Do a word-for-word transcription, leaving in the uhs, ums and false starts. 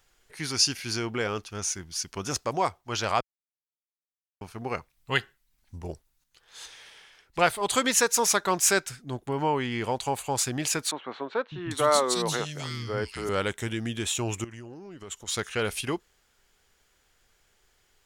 Accuse aussi fusée au blé, hein, tu vois, c'est, c'est pour dire, c'est pas moi. Moi, j'ai raté. On fait mourir. Oui. Bon. Bref, entre mille sept cent cinquante-sept, donc moment où il rentre en France, et mille sept cent soixante-sept, il va, euh, rien faire. Il va être euh, à l'Académie des sciences de Lyon, il va se consacrer à la philo.